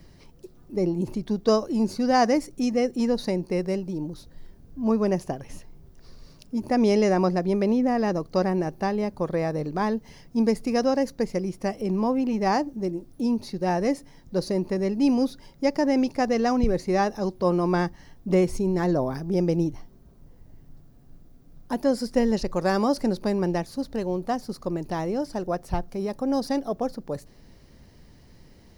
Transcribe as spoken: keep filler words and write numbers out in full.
del Instituto InCiudades y, de, y docente del D I M U S. Muy buenas tardes. Y también le damos la bienvenida a la doctora Natalia Correa del Val, investigadora especialista en movilidad del InCiudades, docente del D I M U S y académica de la Universidad Autónoma de Sinaloa. Bienvenida. A todos ustedes les recordamos que nos pueden mandar sus preguntas, sus comentarios al WhatsApp que ya conocen o por supuesto